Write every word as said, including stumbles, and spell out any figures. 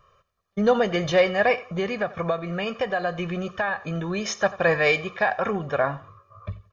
Il nome del genere deriva probabilmente dalla divinità induista pre-vedica Rudra.